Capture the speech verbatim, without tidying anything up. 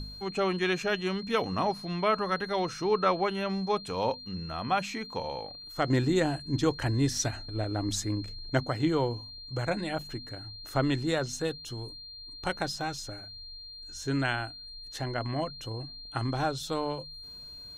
cha uinjilishaji mpya unaofumbatwa katika ushuhuda wenye mvuto na mashiko. Familia ndio kanisa la, la msingi, na kwa hiyo barani Afrika familia zetu mpaka sasa zina changamoto ambazo